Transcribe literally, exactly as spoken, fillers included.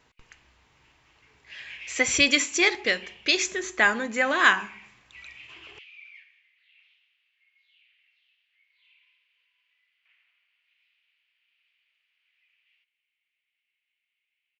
Соседи стерпят, песни станут дела.